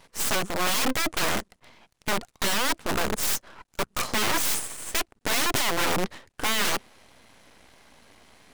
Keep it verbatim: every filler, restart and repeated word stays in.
survived their breath, and all at once a close, thick, brown line grew up